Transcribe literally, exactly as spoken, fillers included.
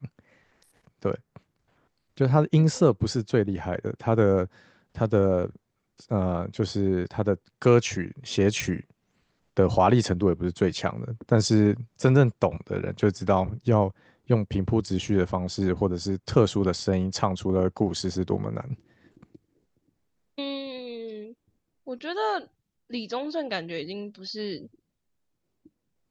对，就它的音色不是最厉害的，它的它的呃，就是它的歌曲写曲的华丽程度也不是最强的，但是真正懂的人就知道要用平铺直叙的方式，或者是特殊的声音唱出的故事是多么难。嗯，我觉得李宗盛感觉已经不是